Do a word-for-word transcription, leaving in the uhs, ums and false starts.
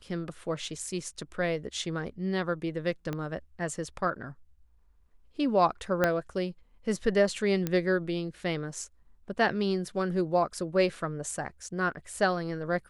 him before she ceased to pray that she might never be the victim of it as his partner. He walked heroically, his pedestrian vigor being famous, but that means one who walks away from the sex, not excelling in the rec